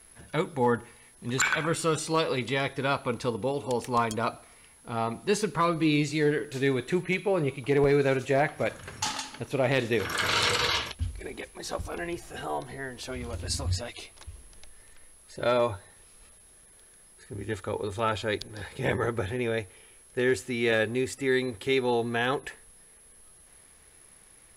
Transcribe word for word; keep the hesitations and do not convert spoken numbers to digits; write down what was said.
outboard and just ever so slightly jacked it up until the bolt holes lined up. Um, this would probably be easier to do with two people and you could get away without a jack, but that's what I had to do. I'm gonna get myself underneath the helm here and show you what this looks like. So it's gonna be difficult with a flashlight and a camera, but anyway, there's the uh, new steering cable mount.